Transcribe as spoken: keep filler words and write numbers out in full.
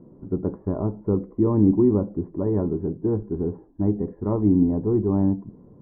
kasutatakse adsorptsioonikuivatust laialdaselt tööstuses, näiteks ravimi- ja toiduainete